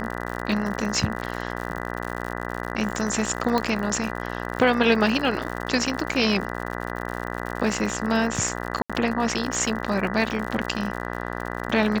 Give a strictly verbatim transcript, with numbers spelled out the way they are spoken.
en atención. Entonces, como que no sé, pero me lo imagino, ¿no? Yo siento que pues es más complejo así sin poder verlo, porque realmente